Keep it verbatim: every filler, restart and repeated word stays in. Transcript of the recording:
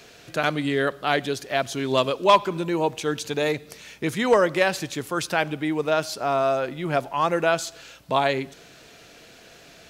Time of year, I just absolutely love it. Welcome to New Hope Church today. If you are a guest, it's your first time to be with us. Uh, you have honored us by